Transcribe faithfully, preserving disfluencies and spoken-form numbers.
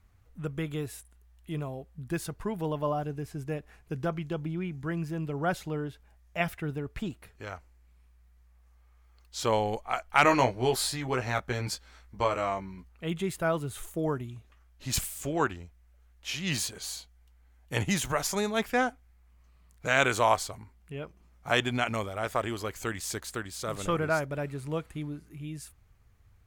the biggest, you know, disapproval of a lot of this is that the W W E brings in the wrestlers after their peak. Yeah. So, I, I don't know. We'll see what happens. But um, A J Styles is forty. He's forty. Jesus. And he's wrestling like that? That is awesome. Yep. I did not know that. I thought he was like thirty-six, thirty-seven. So did I, but I just looked. He was. He's